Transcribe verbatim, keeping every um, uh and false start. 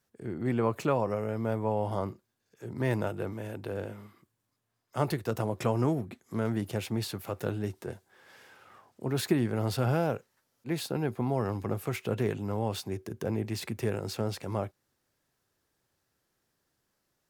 ville vara klarare med vad han menade med... Eh, han tyckte att han var klar nog, men vi kanske missuppfattade lite. Och då skriver han så här: lyssna nu på morgonen på den första delen av avsnittet där ni diskuterar den svenska marknaden.